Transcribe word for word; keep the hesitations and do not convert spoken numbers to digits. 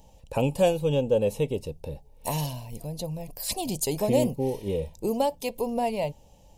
방탄소년단의 세계 재패. 아, 이건 정말 큰일이죠. 이거는 그리고, 예. 음악계뿐만이 아니라